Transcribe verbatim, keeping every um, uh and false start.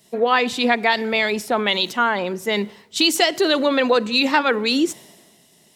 why she had gotten married so many times. And she said to the woman, well, do you have a reason?